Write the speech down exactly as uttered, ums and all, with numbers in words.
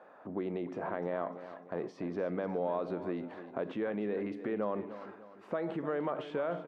We Need to Hang Out, and it's his uh, memoirs of the uh, journey that he's been on. Thank you very much, sir.